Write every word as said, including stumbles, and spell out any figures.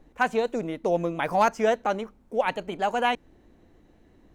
ถ้าเชื้ออยู่ในตัวมึงหมายความว่าเชื้อตอนนี้กูอาจจะติดแล้วก็ได้